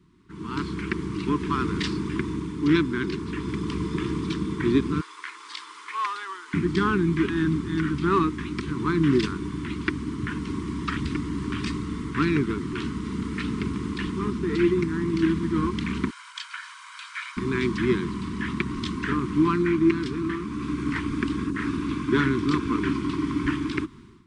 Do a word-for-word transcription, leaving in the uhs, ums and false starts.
Past forefathers, we have got it. Is it not? Well, they were begun and, and, and developed. Yeah, why didn't we done? Why did it go? Well, say eighty, ninety years ago. ninety years. So two hundred years ago, there is no problem.